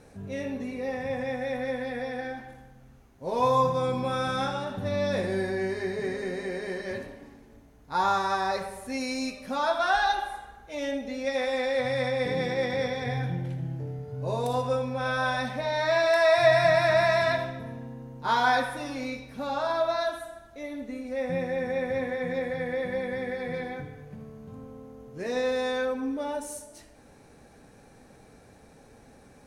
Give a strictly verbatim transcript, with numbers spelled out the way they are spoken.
In the air, over my head, I see colors in the air. Over my head, I see colors in the air. There must